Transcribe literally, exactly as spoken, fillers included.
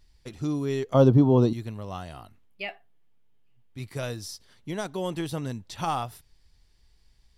who are the people that you can rely on. Yep. Because you're not going through something tough